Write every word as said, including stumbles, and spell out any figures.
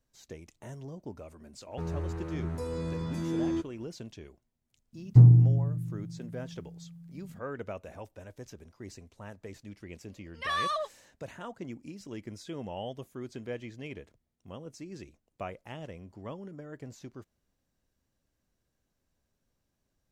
state, and local governments all tell us to do that we should actually listen to. Eat more fruits and vegetables. You've heard about the health benefits of increasing plant-based nutrients into your no! diet, but how can you easily consume all the fruits and veggies needed? Well, it's easy, by adding Grown American Super